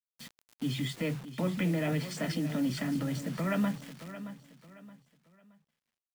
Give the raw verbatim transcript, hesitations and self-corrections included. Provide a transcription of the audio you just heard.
Y si usted por primera vez está sintonizando este programa,